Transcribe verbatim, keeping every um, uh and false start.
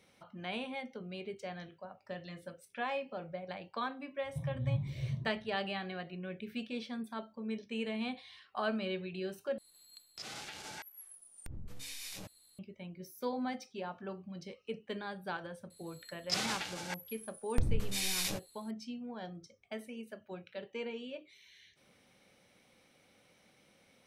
आप नए हैं तो मेरे चैनल को आप कर लें सब्सक्राइब और बेल आइकॉन भी प्रेस कर दें ताकि आगे आने वाली नोटिफिकेशंस आपको मिलती रहें और मेरे वीडियोस को thank you thank you so much कि आप लोग मुझे इतना ज़्यादा सपोर्ट कर रहे हैं। आप लोगों के सपोर्ट से ही मैं यहाँ तक पहुँची हूँ और मुझे ऐसे ही सपोर्ट करते रहिए।